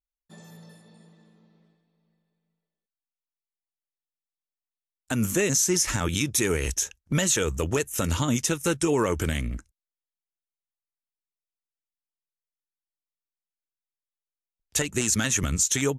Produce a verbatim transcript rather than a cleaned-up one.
And this is how you do it. Measure the width and height of the door opening. Take these measurements to your